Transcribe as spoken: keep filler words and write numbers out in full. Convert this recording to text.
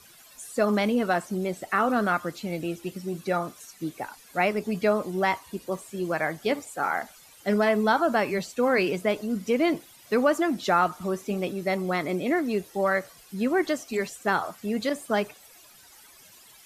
so many of us miss out on opportunities because we don't speak up, right? Like we don't let people see what our gifts are. And what I love about your story is that you didn't, there was no job posting that you then went and interviewed for. You were just yourself. You just like